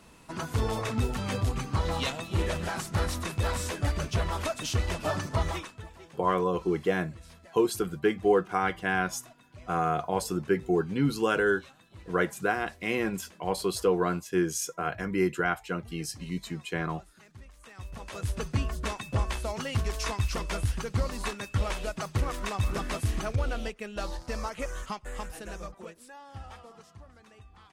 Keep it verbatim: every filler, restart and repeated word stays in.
On the floor and move your booty, mama. Yeah, we the last master dancing like a drummer to shake your bum, mama. Barlow, who again, host of the Big Board podcast, uh, also the Big Board newsletter, writes that, and also still runs his uh, N B A Draft Junkies YouTube channel.